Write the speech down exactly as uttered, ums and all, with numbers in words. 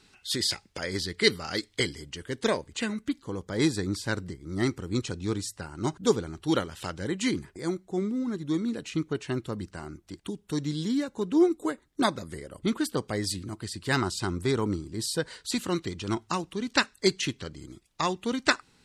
Si sa, paese che vai è legge che trovi. C'è un piccolo paese in Sardegna, in provincia di Oristano, dove la natura la fa da regina. È un comune di duemilacinquecento abitanti. Tutto idilliaco dunque? No, davvero. In questo paesino, che si chiama San Vero Milis, si fronteggiano autorità e cittadini. Autorità